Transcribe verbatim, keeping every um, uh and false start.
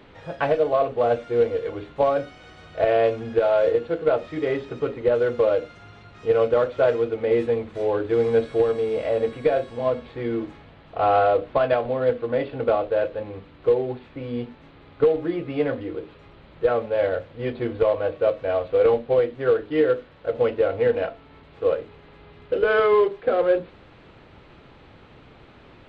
I had a lot of blast doing it. It was fun, and uh, it took about two days to put together, but you know, Darkside was amazing for doing this for me. And if you guys want to uh, find out more information about that, then go see, go read the interview. It's down there. YouTube's all messed up now, so I don't point here or here. I point down here now. So like, hello, comments.